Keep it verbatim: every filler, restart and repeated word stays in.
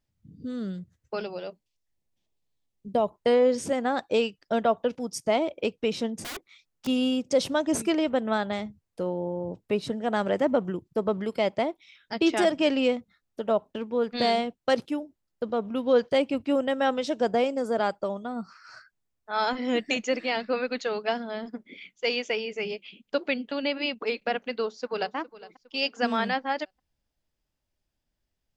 हम्म। बोलो बोलो। डॉक्टर से ना एक डॉक्टर पूछता है एक पेशेंट से कि चश्मा हम्म, किसके लिए बनवाना है। तो पेशेंट का नाम रहता है बबलू। तो बबलू कहता है अच्छा। टीचर के लिए। तो डॉक्टर बोलता हम्म। है पर क्यों। तो बबलू बोलता है क्योंकि उन्हें मैं हमेशा गधा ही नजर आता हूँ ना। हाँ टीचर की आंखों में कुछ होगा, हाँ सही है सही है सही है। तो पिंटू ने भी एक बार अपने दोस्त से बोला था कि एक हम्म। जमाना था जब